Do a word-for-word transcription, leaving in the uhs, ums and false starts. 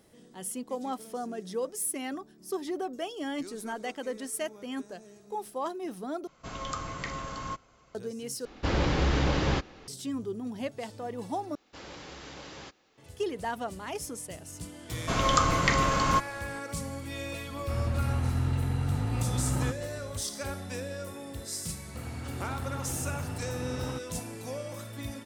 Assim como a fama de obsceno, surgida bem antes, na década de setenta, conforme Vando do início investindo num repertório romântico que lhe dava mais sucesso. Abraçar teu